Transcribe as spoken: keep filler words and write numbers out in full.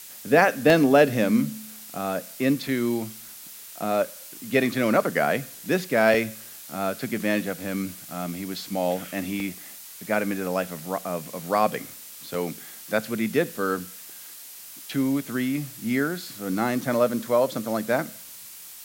That then led him uh, into uh, getting to know another guy. This guy uh, took advantage of him. Um, he was small, and he got him into the life of, of, of robbing. So that's what he did for two, three years, so nine, ten, eleven, twelve, something like that.